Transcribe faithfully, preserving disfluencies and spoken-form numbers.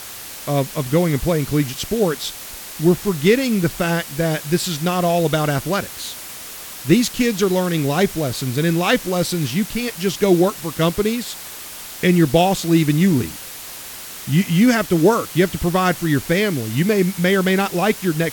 of, of going and playing collegiate sports, we're forgetting the fact that this is not all about athletics. These kids are learning life lessons, and in life lessons, you can't just go work for companies and your boss leave and you leave. You you have to work. You have to provide for your family. You may may or may not like your next